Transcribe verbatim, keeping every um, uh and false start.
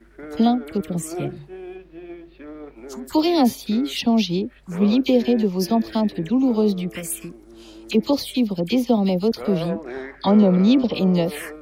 plein potentiel. Vous pourrez ainsi changer, vous libérer de vos empreintes douloureuses du passé et poursuivre désormais votre vie en homme libre et neuf,